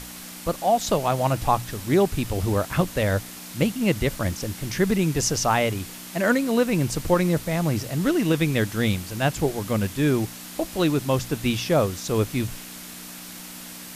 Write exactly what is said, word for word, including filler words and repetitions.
But also I want to talk to real people who are out there making a difference and contributing to society and earning a living and supporting their families and really living their dreams. And that's what we're going to do, hopefully, with most of these shows. So if you've